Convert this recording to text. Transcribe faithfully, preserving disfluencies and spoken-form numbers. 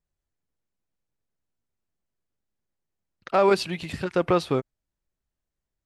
Ah ouais, c'est lui qui écrit à ta place, ouais.